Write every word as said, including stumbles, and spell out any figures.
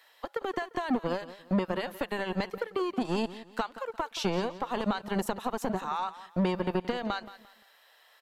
ඔතම දත්ත අනුව මෙවර ෆෙඩරල් මැතිවරණයේදී කම්කරු පක්ෂය පහළ මන්ත්‍රණ සභාව සඳහා මේ වන විට